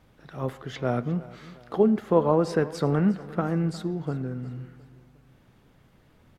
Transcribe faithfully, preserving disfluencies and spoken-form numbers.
Wird aufgeschlagen. Grundvoraussetzungen für einen Suchenden.